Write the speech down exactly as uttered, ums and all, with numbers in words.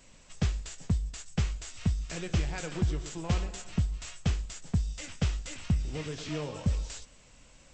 And if you had it, would you flaunt it? Well, it's yours.